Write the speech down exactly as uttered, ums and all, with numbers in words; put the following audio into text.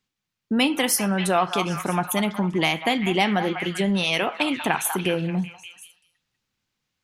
Mentre sono giochi ad informazione completa Il dilemma del prigioniero e Il Trust Game.